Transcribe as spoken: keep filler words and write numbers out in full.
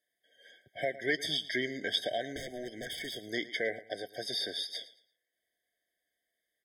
Her greatest dream is to unravel the mysteries of nature as a physicist.